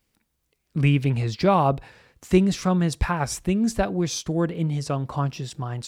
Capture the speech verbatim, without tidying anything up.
leaving his job, things from his past, things that were stored in his unconscious mind